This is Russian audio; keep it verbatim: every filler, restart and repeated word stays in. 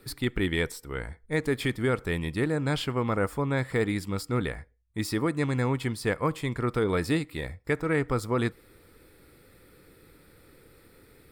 Приветствую! Это четвертая неделя нашего марафона «Харизма с нуля». И сегодня мы научимся очень крутой лазейке, которая позволит